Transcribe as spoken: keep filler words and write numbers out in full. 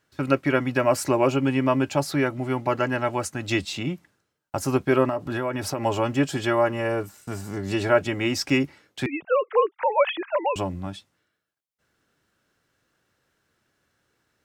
Pewna piramida Maslowa, że my nie mamy czasu, jak mówią badania, na własne dzieci, a co dopiero na działanie w samorządzie, czy działanie w, w gdzieś Radzie Miejskiej, czyli to, to, to właśnie samorządność.